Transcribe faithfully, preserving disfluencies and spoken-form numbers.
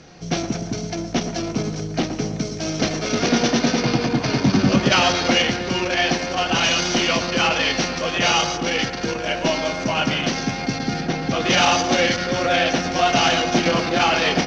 diabły, które spadają ci ofiary, to diabły, które błogosławi. To diabły, które spadają ci ofiary.